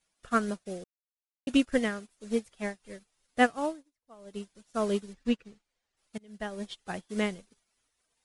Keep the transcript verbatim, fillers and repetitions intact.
upon the whole, it may be pronounced of his character that all his qualities were sullied with weakness and embellished by humanity.